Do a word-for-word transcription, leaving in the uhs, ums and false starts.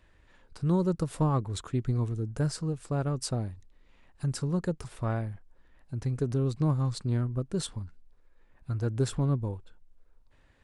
to know that the fog was creeping over the desolate flat outside, and to look at the fire and think that there was no house near but this one, and that this one a boat.